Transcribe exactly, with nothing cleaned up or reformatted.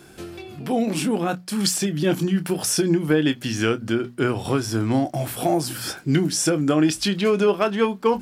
Bonjour à tous et bienvenue pour ce nouvel épisode de Heureusement en France. Nous sommes dans les studios de Radio Campus